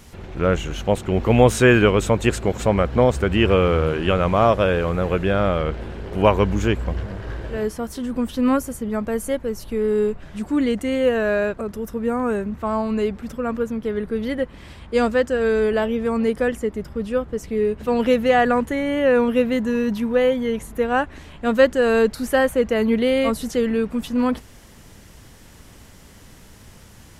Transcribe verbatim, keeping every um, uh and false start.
Là, je, je pense qu'on commençait de ressentir ce qu'on ressent maintenant, c'est-à-dire euh, il y en a marre et on aimerait bien euh, pouvoir rebouger, quoi. La sortie du confinement, ça s'est bien passé parce que du coup l'été, euh, trop trop bien, euh, on n'avait plus trop l'impression qu'il y avait le Covid. Et en fait, euh, l'arrivée en école, c'était trop dur parce que on rêvait à l'inté, euh, on rêvait de, du way, et cetera. Et en fait, euh, tout ça, ça a été annulé. Ensuite, il y a eu le confinement.